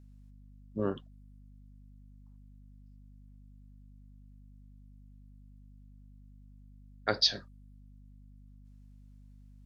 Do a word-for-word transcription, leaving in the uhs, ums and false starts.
إمم. আচ্ছা।